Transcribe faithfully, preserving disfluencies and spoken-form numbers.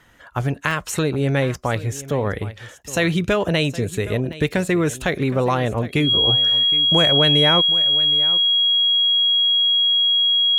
I've been absolutely amazed absolutely by his story. By his story. So he built an agency, so built and an because agency, he was totally reliant was on totally Google, reliant on Google, where when the algorithm